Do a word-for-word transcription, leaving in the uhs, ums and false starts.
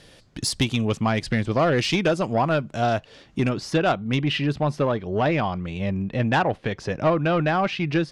speaking with my experience with Aria, she doesn't want to, uh, you know, sit up. Maybe she just wants to like lay on me and, and that'll fix it. Oh no, now she just